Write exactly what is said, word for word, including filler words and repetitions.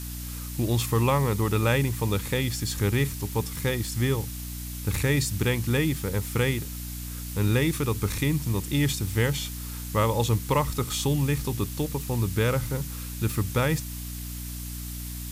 Hoe ons verlangen door de leiding van de Geest is gericht op wat de Geest wil. De Geest brengt leven en vrede. Een leven dat begint in dat eerste vers, waar we als een prachtig zonlicht op de toppen van de bergen de verbijstering